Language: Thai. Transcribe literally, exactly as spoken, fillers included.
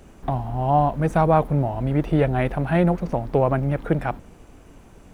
อ๋อไม่ทราบว่าคุณหมอมีวิธียังไงทำให้นกทั้งสองตัวมันเงียบขึ้นครับ